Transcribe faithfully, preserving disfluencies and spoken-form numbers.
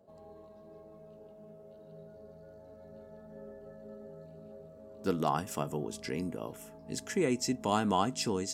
The life I've always dreamed of is created by my choice